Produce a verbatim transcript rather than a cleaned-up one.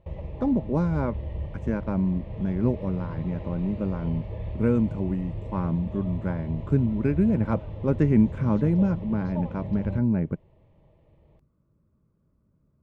ต้องบอกว่าอาชญากรรมในโลกออนไลน์เนี่ยตอนนี้กำลังเริ่มทวีความรุนแรงขึ้นเรื่อยๆนะครับเราจะเห็นข่าวได้มากมายนะครับแม้กระทั่งในประ